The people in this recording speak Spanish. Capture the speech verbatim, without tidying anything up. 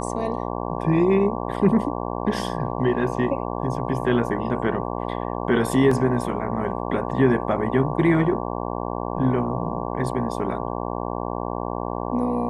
sexual. Sí. Mira, sí, sí supiste la segunda, pero, pero sí es venezolano. El platillo de pabellón criollo lo es venezolano. No,